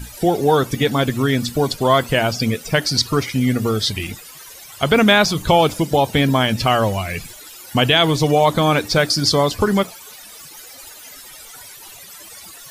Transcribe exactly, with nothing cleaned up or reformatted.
Fort Worth to get my degree in sports broadcasting at Texas Christian University. I've been a massive college football fan my entire life. My dad was a walk-on at Texas, so I was pretty much